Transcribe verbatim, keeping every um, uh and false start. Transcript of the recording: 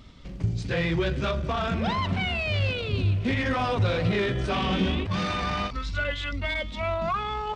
Stay with the fun. Hey! Hear all the hits on station that's on.